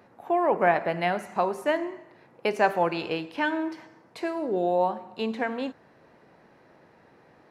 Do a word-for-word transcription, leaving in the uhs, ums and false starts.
Choreograph and nails Posen. It's a forty-eight count, two wall, intermediate.